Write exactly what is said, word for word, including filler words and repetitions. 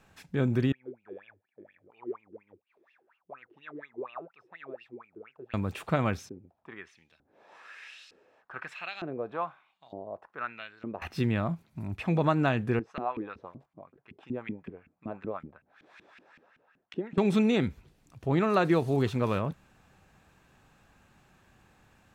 면들이 한번 축하의 말씀 드리겠습니다. 그렇게 살아가는 거죠. 어, 특별한 날들을 맞으며 음, 평범한 날들을 쌓아 올려서 어, 이렇게 기념인들을 만들어 갑니다. 김종수님, 보이는 라디오 보고 계신가 봐요.